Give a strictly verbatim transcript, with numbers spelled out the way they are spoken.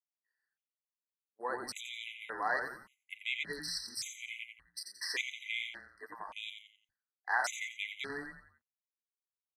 what is your life? Give them a ask you doing.